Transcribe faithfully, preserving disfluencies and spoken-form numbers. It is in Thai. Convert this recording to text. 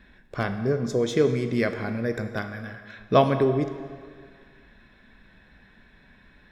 ผ่านเรื่องโซเชียลมีเดียผ่านอะไรต่างๆนานาลองมาดูวิ